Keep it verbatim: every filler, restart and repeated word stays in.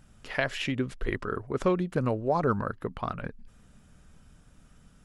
half sheet of paper without even a watermark upon it.